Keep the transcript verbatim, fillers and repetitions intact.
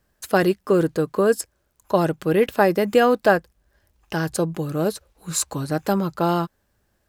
फारीक करतकच कॉर्पोरेट फायदे देंवतात ताचो बरोच हुसको जाता म्हाका.